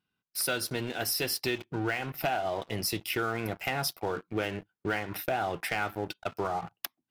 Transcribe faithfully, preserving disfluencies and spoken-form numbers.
Sussman assisted Ramphal in securing a passport when Ramphal traveled abroad.